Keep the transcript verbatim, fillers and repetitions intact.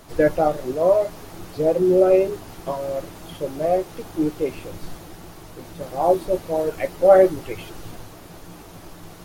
that are not germline or somatic mutations, which are also called acquired mutations.